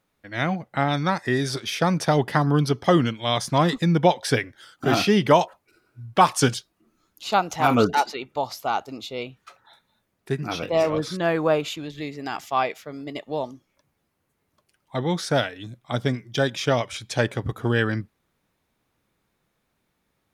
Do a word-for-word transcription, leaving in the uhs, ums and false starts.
now, and that is Chantel Cameron's opponent last night in the boxing, because ah. she got battered. Chantel just absolutely bossed that, didn't she? Didn't she? There was no way she was losing that fight from minute one. I will say, I think Jake Sharp should take up a career in